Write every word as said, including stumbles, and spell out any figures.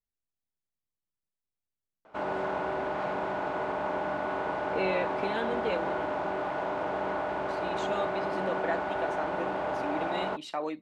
Eh, generalmente, bueno, si yo empiezo haciendo prácticas antes de recibirme y ya voy